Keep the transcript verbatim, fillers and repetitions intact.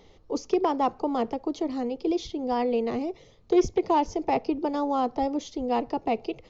उसके बाद आपको माता को चढ़ाने के लिए श्रृंगार लेना है। तो इस प्रकार से पैकेट बना हुआ आता है वो श्रृंगार का पैकेट।